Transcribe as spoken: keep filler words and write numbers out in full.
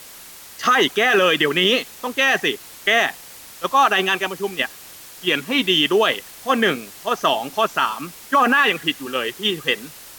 ใช่แก้เลยเดี๋ยวนี้ต้องแก้สิแก้แล้วก็รายงานการประชุมเนี่ยเขียนให้ดีด้วยข้อหนึ่งข้อสองข้อสามย่อหน้ายังผิดอยู่เลยที่เห็น